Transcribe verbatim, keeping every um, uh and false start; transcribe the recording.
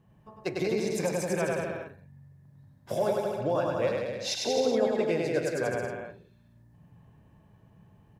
で現実が作られる。ポイントワンで思考によって現実が作られる。